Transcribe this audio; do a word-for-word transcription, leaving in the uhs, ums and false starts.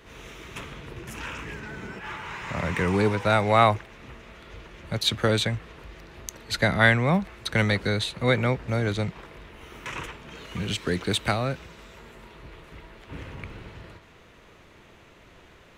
I get away with that. Wow. That's surprising. He's got iron will. It's gonna make this. Oh wait, nope, no he doesn't. I'm gonna just break this pallet.